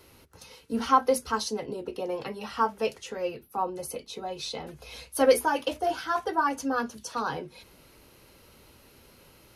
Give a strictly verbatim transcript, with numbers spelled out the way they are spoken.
You have this passionate new beginning and you have victory from the situation. So it's like if they have the right amount of time,